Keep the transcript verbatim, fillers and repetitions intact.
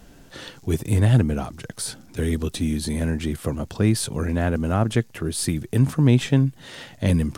With inanimate objects, they're able to use the energy from a place or inanimate object to receive information and